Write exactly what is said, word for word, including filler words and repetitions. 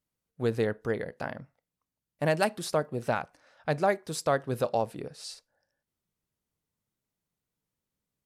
with their prayer time. And I'd like to start with that. I'd like to start with the obvious.